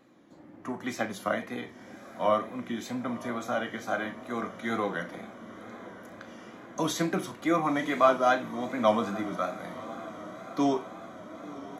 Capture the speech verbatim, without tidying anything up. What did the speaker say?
Totally satisfy थे और उनके जो सिम्टम थे वो सारे के सारे क्योर क्योर हो गए थे। और उस सिम्टम्स को क्योर होने के बाद आज वो अपनी नॉर्मल ज़िंदगी गुजार रहे हैं। तो